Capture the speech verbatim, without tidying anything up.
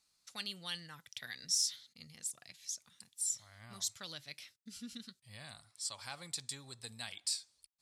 twenty-one nocturnes in his life. So that's wow. most prolific. Yeah. So having to do with the night.